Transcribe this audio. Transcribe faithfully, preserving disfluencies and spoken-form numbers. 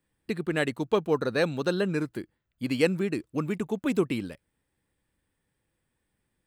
வீட்டுக்கு பின்னாடி குப்பை போடுறத முதல்ல நிறுத்து. இது என் வீடு, உன் வீட்டு குப்பைத் தொட்டி இல்ல.